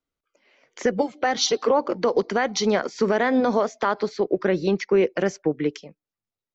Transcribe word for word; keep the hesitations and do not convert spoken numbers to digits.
Це був перший крок до утвердження суверенного статусу Української Республіки.